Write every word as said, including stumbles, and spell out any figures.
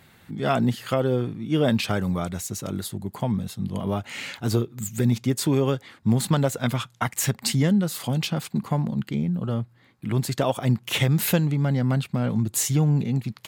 ja, nicht gerade ihre Entscheidung war, dass das alles so gekommen ist und so. Aber also, wenn ich dir zuhöre, muss man das einfach akzeptieren, dass Freundschaften kommen und gehen? Oder lohnt sich da auch ein Kämpfen, wie man ja manchmal um Beziehungen irgendwie